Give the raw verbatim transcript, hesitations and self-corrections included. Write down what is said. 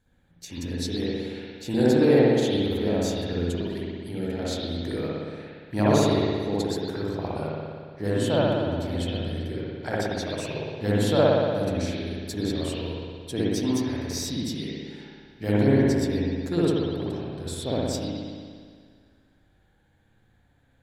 倾城之恋，倾城之恋是一个非常奇特的作品，因为它是一个描写或者是刻画了人算不如天算的一个爱情小说。人算，那就是这个小说最精彩的细节，人跟人之间各种不同的算计。